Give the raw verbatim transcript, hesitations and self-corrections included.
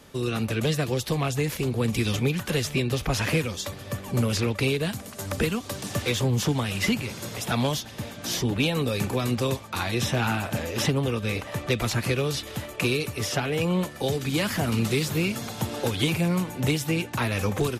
Durante el mes de agosto, más de cincuenta y dos mil trescientos pasajeros. No es lo que era, pero es un suma y sigue. Estamos subiendo en cuanto a esa, ese número de, de pasajeros que salen o viajan desde o llegan desde el aeropuerto.